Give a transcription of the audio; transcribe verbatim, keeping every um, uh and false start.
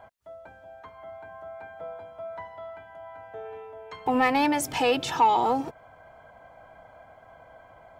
Well, my name is Paige Hall.